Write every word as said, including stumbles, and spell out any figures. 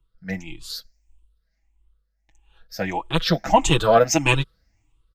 menus. So your actual content items are managed